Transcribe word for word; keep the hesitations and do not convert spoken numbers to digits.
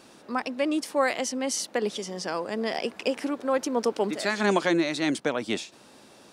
Maar ik ben niet voor sms-spelletjes en zo. En uh, ik, ik roep nooit iemand op om Dit te... Dit zijn helemaal geen S M-spelletjes.